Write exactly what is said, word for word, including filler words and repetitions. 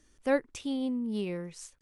thirteen years.